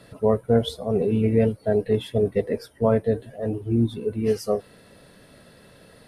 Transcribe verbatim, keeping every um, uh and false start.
Workers on illegal plantations get exploited and huge areas of